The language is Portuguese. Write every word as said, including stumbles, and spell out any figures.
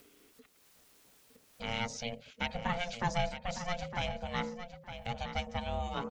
É, sim. É que pra gente fazer isso precisa de tempo, né? Eu tô tentando